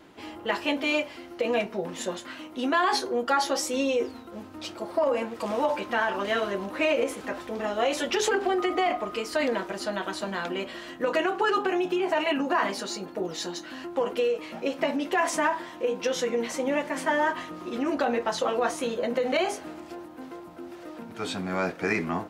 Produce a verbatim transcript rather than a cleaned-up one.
la gente tenga impulsos. Y más un caso así, un chico joven como vos que está rodeado de mujeres, está acostumbrado a eso. Yo eso lo puedo entender porque soy una persona razonable. Lo que no puedo permitir es darle lugar a esos impulsos. Porque esta es mi casa, eh, yo soy una señora casada y nunca me pasó algo así, ¿entendés? Entonces me va a despedir, ¿no?